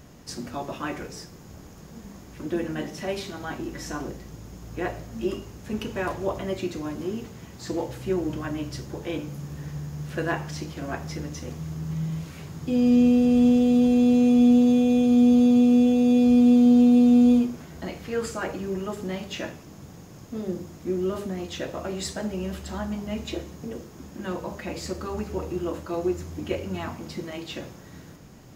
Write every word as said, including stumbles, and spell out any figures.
some carbohydrates. If I'm doing a meditation, I might eat a salad. Yeah, eat, think about what energy do I need, so what fuel do I need to put in for that particular activity. And it feels like you love nature. Mm. You love nature, but are you spending enough time in nature? No. No, okay, so go with what you love, go with getting out into nature.